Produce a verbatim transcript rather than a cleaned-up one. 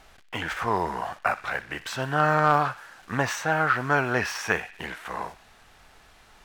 Il faut, après bip sonore, message me laisser, il faut.